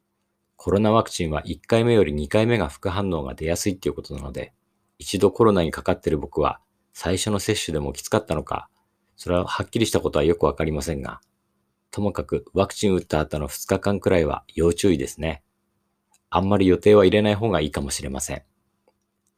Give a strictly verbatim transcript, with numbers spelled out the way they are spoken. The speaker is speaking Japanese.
コロナワクチンはいっかいめよりにかいめが副反応が出やすいっていうことなので、一度コロナにかかっている僕は、最初の接種でもきつかったのか、それははっきりしたことはよくわかりませんが、ともかくワクチン打った後のふつかかんくらいは要注意ですね。あんまり予定は入れない方がいいかもしれません。